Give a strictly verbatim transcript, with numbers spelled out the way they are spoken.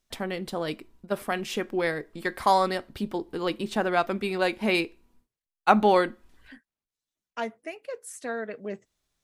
turn into like the friendship where you're calling up people, like each other up and being like, hey, I'm bored? I think it started with